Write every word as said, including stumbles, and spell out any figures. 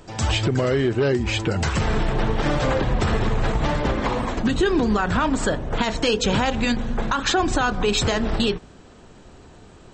İctimai rəy işləmir. Bütün bunlar hamısı həftə içi hər gün axşam saat beşdən yeddiyə.